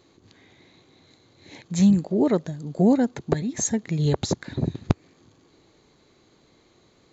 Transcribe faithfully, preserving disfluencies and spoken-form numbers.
День города, город Борисоглебск.